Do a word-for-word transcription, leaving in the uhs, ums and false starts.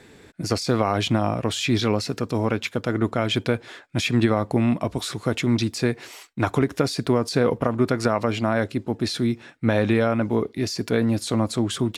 zase vážná, rozšířila se tato horečka, tak dokážete našim divákům a posluchačům říci, nakolik ta situace je opravdu tak závažná, jak ji popisují média, nebo jestli to je něco, na co už jsou